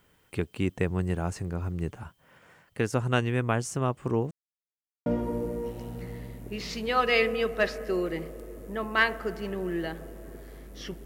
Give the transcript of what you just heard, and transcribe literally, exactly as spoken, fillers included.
겪기 때문이라 생각합니다. 그래서 하나님의 말씀 앞으로 Il Signore è il mio pastore, non manco di nulla.